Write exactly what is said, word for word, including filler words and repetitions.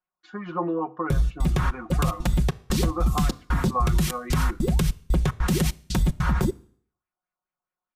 Seasonal operations within France, other high-speed lines are used.